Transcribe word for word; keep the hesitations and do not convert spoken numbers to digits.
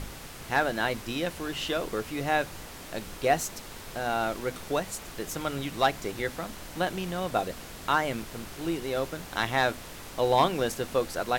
have an idea for a show, or if you have a guest uh, request that someone you'd like to hear from, let me know about it. I am completely open. I have a long list of folks I'd like